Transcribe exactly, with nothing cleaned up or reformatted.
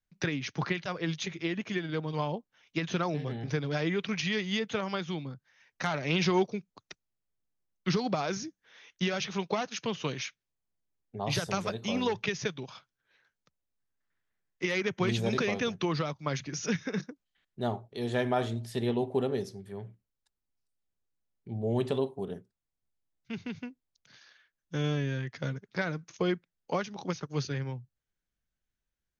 três, porque ele, tava, ele, tinha, ele queria ler o manual e adicionar uma, uhum. entendeu? Aí outro dia ia adicionar mais uma. Cara, a gente jogou com o jogo base e eu acho que foram quatro expansões. Nossa, já tava enlouquecedor. E aí depois a gente nunca nem tentou jogar com mais do que isso. Não, eu já imagino que seria loucura mesmo, viu? Muita loucura. Ai, ai, cara. Cara, foi ótimo conversar com você, irmão.